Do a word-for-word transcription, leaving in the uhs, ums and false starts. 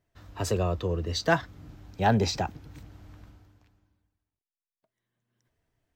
長谷川徹でした。ヤンでした。